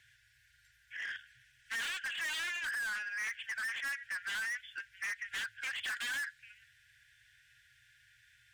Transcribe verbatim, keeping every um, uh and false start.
Ja, the film, um, American Isaac, the vibes of American Outpost are